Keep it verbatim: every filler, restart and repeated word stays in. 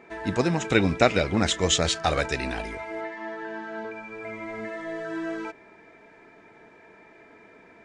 y podemos preguntarle algunas cosas al veterinario.